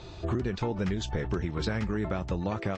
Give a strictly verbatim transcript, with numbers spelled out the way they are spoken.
Gruden told the newspaper he was angry about the lockout